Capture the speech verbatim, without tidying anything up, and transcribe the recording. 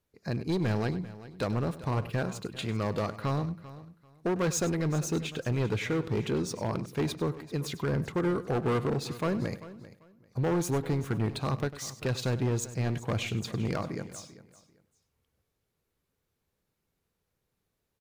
and emailing dumbenoughpodcast at gmail dot com, or by sending a message to any of the show pages on Facebook, Instagram, Twitter, or wherever else you find me. I'm always looking for new topics, guest ideas, and questions from the audience.